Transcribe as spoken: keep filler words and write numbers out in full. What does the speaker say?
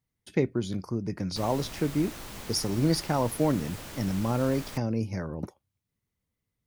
Newspapers include the Gonzales Tribune, the Salinas Californian, and the Monterey County Herald.